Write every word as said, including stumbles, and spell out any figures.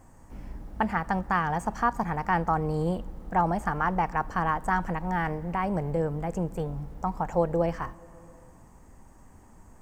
ปัญหาต่างๆและสภาพสถานการณ์ตอนนี้เราไม่สามารถแบกรับภาระจ้างพนักงานได้เหมือนเดิมได้จริงๆต้องขอโทษด้วยค่ะ